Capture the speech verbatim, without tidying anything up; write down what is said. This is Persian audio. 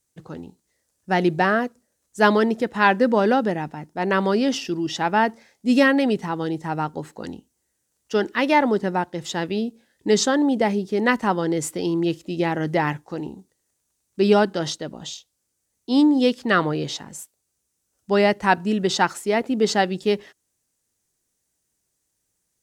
کنی. ولی بعد زمانی که پرده بالا برود و نمایش شروع شود دیگر نمیتوانی توقف کنی. چون اگر متوقف شوی نشان میدهی که نتوانسته ایم یکدیگر را درک کنیم. به یاد داشته باش. این یک نمایش است. باید تبدیل به شخصیتی بشوی که